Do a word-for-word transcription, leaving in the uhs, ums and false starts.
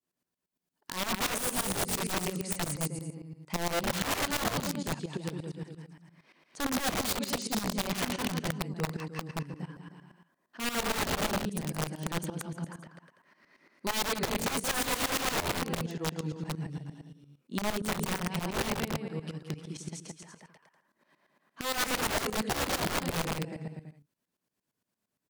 아이디어스는 다양한 하나의 소식이 압도적이었지만 천구백구십 년대 한국도 가깝습니다. 하와이의 연가가 길어서 성갑다. 우리를 대체적으로 주로 보이고하니 이미 장상 배우의 겪기 시작했다. 하와이의